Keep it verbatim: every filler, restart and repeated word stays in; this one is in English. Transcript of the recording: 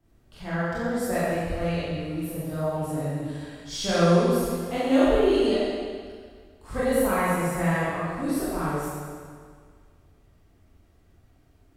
characters that they play in movies and films and shows, and nobody criticizes them or crucifies